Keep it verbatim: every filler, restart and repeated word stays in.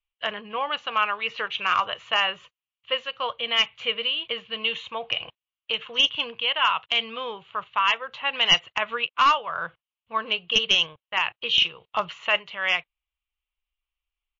an enormous amount of research now that says physical inactivity is the new smoking. If we can get up and move for five or ten minutes every hour, we're negating that issue of sedentary activity.